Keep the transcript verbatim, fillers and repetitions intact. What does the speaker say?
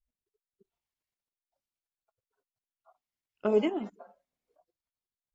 Öyle mi?